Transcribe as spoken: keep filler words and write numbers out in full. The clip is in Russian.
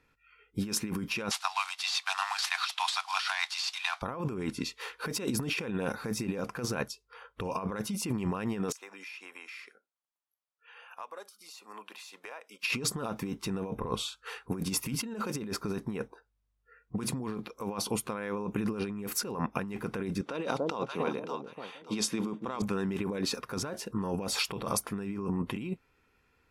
Если вы часто ловите себя на мыслях, что соглашаетесь или оправдываетесь, хотя изначально хотели отказать, то обратите внимание на следующие вещи. Обратитесь внутрь себя и честно ответьте на вопрос. Вы действительно хотели сказать «нет»? Быть может, вас устраивало предложение в целом, а некоторые детали отталкивали. Если вы правда намеревались отказать, но вас что-то остановило внутри,